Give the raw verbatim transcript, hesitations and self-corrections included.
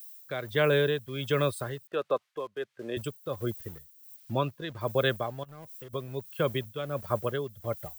କାର୍ଯ୍ୟାଳୟରେ ଦୁଇ ଜଣ ସାହିତ୍ୟ ତତ୍ତ୍ୱବିତ୍ ନିଯୁକ୍ତ ହୋଇଥିଲେ, ମନ୍ତ୍ରୀ ଭାବରେ ବାମନ ଏବଂ ମୁଖ୍ୟ ବିଦ୍ୱାନ ଭାବରେ ଉଦ୍ଭଟ ।